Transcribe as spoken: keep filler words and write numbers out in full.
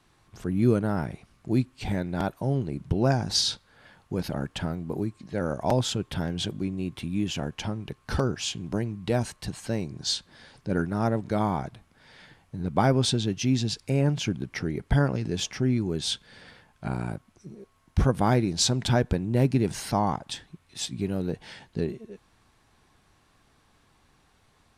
for you and I. We can not only bless with our tongue, but we there are also times that we need to use our tongue to curse and bring death to things that are not of God. And the Bible says that Jesus answered the tree. Apparently this tree was uh, providing some type of negative thought. You know, the, the